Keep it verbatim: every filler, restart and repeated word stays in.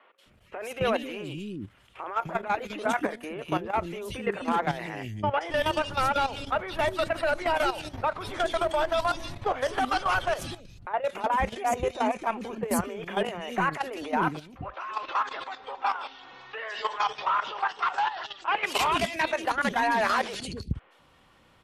सनी देओल जी, हम आपका गाड़ी चुरा करके पंजाब से यूपी लेकर भाग आए हैं। तो वही लेना बस आ रहा हूँ, अभी फ्लाइट पकड़ कर अभी आ रहा हूँ। मैं कुछ ही घंटे में पहुँच जाऊंगा तो हेल्थ बनवा से। अरे फ्लाइट से आइए चाहे टेम्पू से, हम यही खड़े हैं, क्या कर लेंगे आप? अरे भाग ना तो जान गया आज।